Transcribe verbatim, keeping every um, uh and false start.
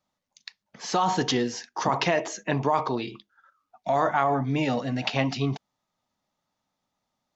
Sausages, croquettes and broccoli are our meal in the canteen.